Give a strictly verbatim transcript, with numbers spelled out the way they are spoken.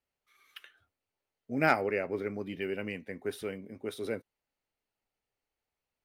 Un'aurea potremmo dire veramente in questo in in questo sen